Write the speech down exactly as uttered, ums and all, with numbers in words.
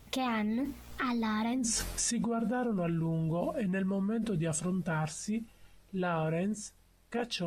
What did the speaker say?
che Anne a Lawrence. Si guardarono a lungo e nel momento di affrontarsi, Lawrence cacciò